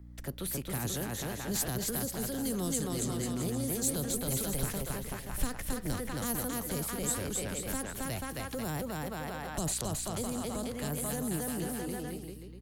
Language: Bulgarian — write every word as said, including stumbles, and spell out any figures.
Като си кажа, нещата за които не може да има мнение, защото те са факт. Факт едно. Аз съм се срещу. Факт две. Това е. Пошло. Един подкаст за мили.